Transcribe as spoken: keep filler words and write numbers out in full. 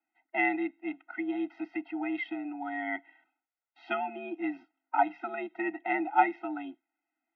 And it, it creates a situation where Sony is isolated and isolate